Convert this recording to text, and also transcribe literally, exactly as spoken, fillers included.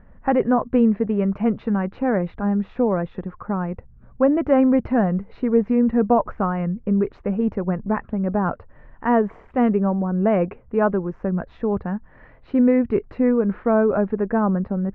Had it not been for the intention I cherished, I am sure I should have cried. When the dame returned, she resumed her box iron, in which the heater went rattling about, as, standing on one leg, the other was so much shorter, she moved it to and fro over the garment on the